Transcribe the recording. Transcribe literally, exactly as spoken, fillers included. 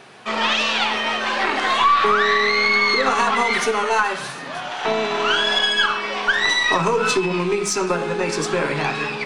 We all have moments in our lives, or hopes when we meet somebody that makes us very happy.